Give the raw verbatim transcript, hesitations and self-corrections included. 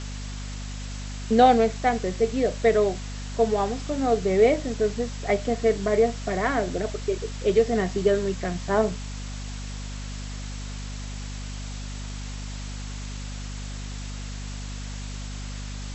No, no es tanto, es seguido, pero como vamos con los bebés, entonces hay que hacer varias paradas, ¿verdad? Porque ellos en la silla es muy cansados.